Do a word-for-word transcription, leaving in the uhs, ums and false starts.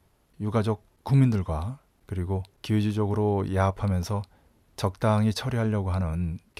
유가족 국민들과 그리고 기회주의적으로 야합하면서 적당히 처리하려고 하는